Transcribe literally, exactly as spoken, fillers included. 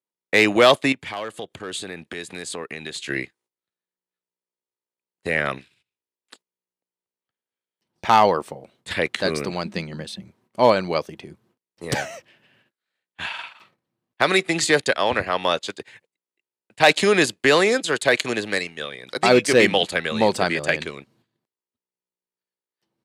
A wealthy, powerful person in business or industry. Damn. Powerful. Tycoon. That's the one thing you're missing. Oh, and wealthy too. Yeah. How many things do you have to own, or how much? Tycoon is billions, or tycoon is many millions? I think I would it could say be multi-million. Multi-million. To be a tycoon.